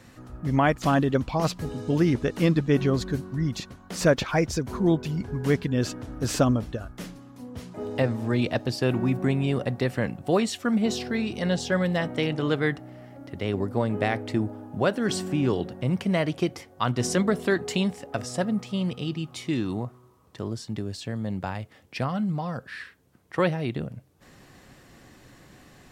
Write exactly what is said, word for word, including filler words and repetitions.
We might find it impossible to believe that individuals could reach such heights of cruelty and wickedness as some have done. Every episode, we bring you a different voice from history in a sermon that they delivered. Today, we're going back to Wethersfield in Connecticut on December thirteenth of seventeen eighty-two to listen to a sermon by John Marsh. Troy, how you doing?